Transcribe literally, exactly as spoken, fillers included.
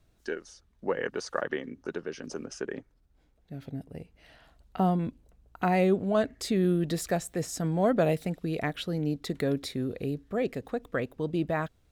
way of describing the divisions in the city. Definitely. Um, I want to discuss this some more, but I think we actually need to go to a break, a quick break. We'll be back